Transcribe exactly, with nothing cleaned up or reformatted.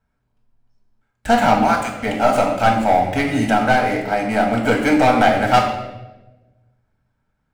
ถ้าถามว่าจุดเปลี่ยนครั้งสำคัญของเทคโนโลยีทางด้าน เอ ไอ เนี่ยมันเกิดขึ้นตอนไหนนะครับ